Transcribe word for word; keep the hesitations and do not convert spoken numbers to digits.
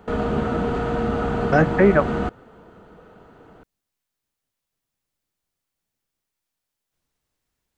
Ben şey yap.